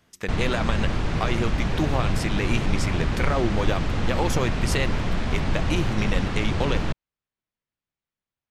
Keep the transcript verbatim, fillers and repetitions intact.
elämän, aiheutti tuhansille ihmisille traumoja ja osoitti sen, että ihminen ei ole